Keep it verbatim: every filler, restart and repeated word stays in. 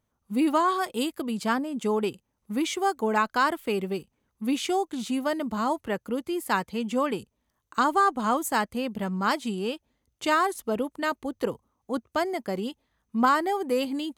વિવાહ એકબીજાને જોડે, વિશ્વ ગોળાકાર ફેરવે, વિશોક જીવન ભાવ પ્રકૃતિ સાથે જોડે, આવા ભાવ સાથે બ્રહ્માજીએ ચાર સ્વરૂપના પુત્રો, ઉત્પન્ન કરી માનવદેહની